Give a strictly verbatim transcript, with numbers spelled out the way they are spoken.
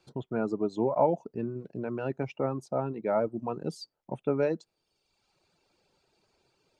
Das muss man ja sowieso auch in in Amerika Steuern zahlen, egal wo man ist auf der Welt.